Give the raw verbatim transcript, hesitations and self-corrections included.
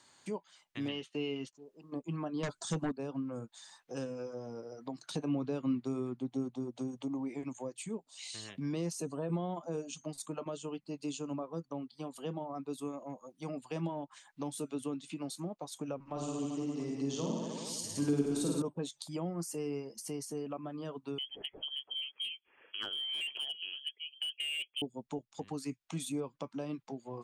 sûr, Mhm. mais c'est c'est une, une manière très moderne, euh, donc très moderne de, de, de, de, de, de louer une voiture. Mhm. Mais c'est vraiment, euh, je pense que la majorité des jeunes au Maroc, donc, ils ont vraiment un besoin, ils ont vraiment dans ce besoin de financement parce que la majorité des, des gens, le, le seul blocage qu'ils ont, c'est, c'est, c'est la manière de pour, pour proposer plusieurs pipelines pour, euh,